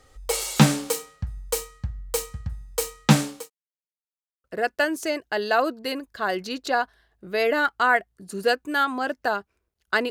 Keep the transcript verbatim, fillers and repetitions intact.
रतनसेन अलाउद्दीन खालजीच्या वेढां आड झुजतना मरता आनी